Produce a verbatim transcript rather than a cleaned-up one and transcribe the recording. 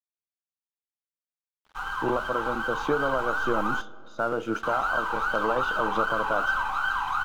La presentació d'al·legacions s'ha d'ajustar al que estableix els apartats.